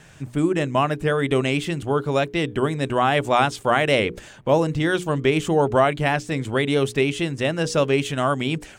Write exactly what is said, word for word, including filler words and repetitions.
Food and monetary donations were collected during the drive last Friday. Volunteers from Bayshore Broadcasting's radio stations and the Salvation Army